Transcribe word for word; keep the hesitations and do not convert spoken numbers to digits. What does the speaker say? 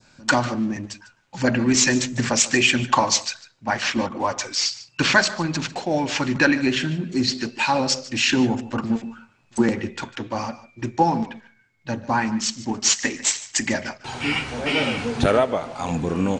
government over the recent devastation caused by floodwaters. The first point of call for the delegation is the Palace the Show of Borno, where they talked about the bond that binds both states together. Taraba and Borno